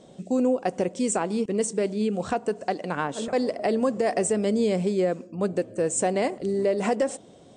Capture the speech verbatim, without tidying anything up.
يكونوا التركيز عليه بالنسبة لمخطط الإنعاش. المدة الزمنية هي مدة سنة. الهدف